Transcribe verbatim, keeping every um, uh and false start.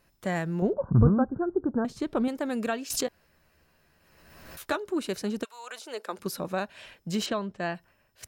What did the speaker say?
temu, mhm. bo dwa tysiące piętnaście, pamiętam jak graliście w kampusie, w sensie to były urodziny kampusowe, dziesiąte w